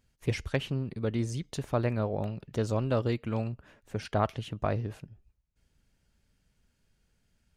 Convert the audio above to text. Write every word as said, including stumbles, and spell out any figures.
Wir sprechen über die siebte Verlängerung der Sonderregelung für staatliche Beihilfen.